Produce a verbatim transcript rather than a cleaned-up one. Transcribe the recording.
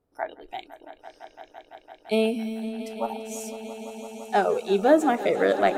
incredibly painful. And what else? Oh, Eva is my favorite. Like,